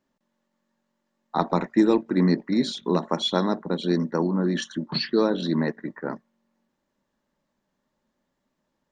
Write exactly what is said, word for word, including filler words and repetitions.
A partir del primer pis, la façana presenta una distribució asimètrica.